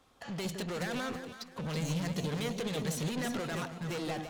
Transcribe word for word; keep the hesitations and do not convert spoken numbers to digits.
de este programa. Como les dije anteriormente, mi nombre es Celina, programa de la